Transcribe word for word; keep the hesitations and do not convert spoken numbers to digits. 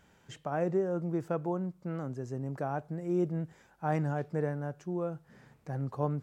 Beide irgendwie verbunden und sie sind im Garten Eden, Einheit mit der Natur. Dann kommt